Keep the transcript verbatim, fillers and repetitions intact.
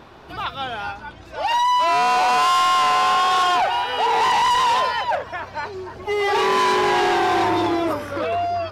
Makan lah.